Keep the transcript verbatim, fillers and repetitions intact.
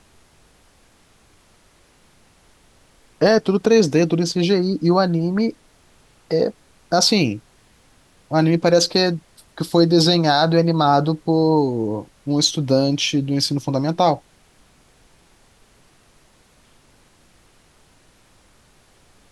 É tudo três D, tudo em C G I. E o anime é, assim, o anime parece que, é, que foi desenhado e animado por um estudante do ensino fundamental.